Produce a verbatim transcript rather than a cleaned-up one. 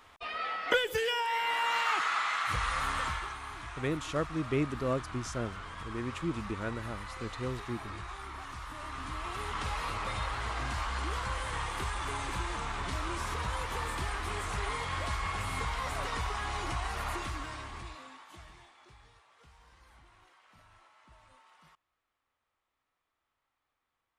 The man sharply bade the dogs be silent, and they retreated behind the house, their tails drooping.